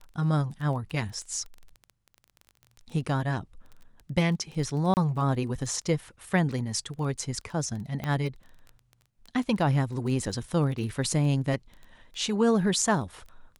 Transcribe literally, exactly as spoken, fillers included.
among our guests. He got up, bent his long body with a stiff friendliness towards his cousin, and added, "I think I have Louisa's authority for saying that she will herself